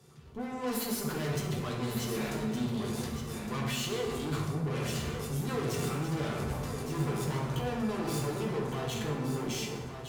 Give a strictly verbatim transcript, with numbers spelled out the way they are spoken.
Полностью сократить поднятие денег. Вообще их убрать. Сделать ангар. Либо фантомным, либо пачком мощи.